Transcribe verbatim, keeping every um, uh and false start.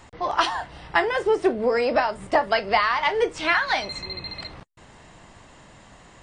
Well, I'm not supposed to worry about stuff like that. I'm the talent.